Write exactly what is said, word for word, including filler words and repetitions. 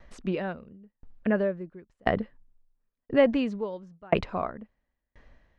be owned, another of the group said, that these wolves bite hard.